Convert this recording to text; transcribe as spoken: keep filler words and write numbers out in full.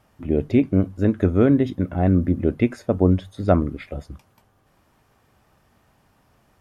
Bibliotheken sind gewöhnlich in einem Bibliotheksverbund zusammengeschlossen.